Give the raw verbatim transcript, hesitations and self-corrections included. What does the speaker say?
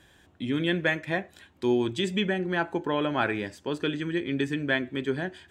Union bank है। तो जिस भी बैंक में आपको प्रॉब्लम आ रही है, सपोज कर लीजिए मुझे इंडसइंड बैंक में जो है